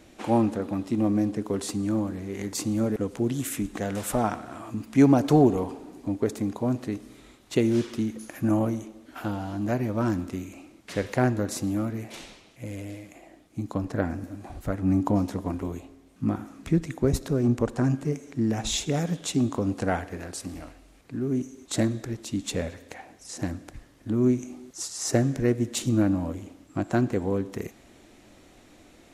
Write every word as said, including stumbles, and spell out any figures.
incontra continuamente col Signore e il Signore lo purifica, lo fa più maturo con questi incontri, ci aiuti noi a andare avanti cercando il Signore e incontrandolo, fare un incontro con Lui. Ma più di questo è importante lasciarci incontrare dal Signore. Lui sempre ci cerca, sempre. Lui sempre è vicino a noi, ma tante volte